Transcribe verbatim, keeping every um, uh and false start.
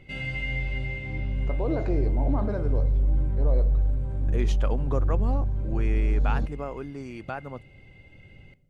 طب بقول لك ايه، ما اقوم اعملها دلوقتي، ايه رايك؟ قشطة، قوم جربها وابعت لي بقى، قول لي بعد ما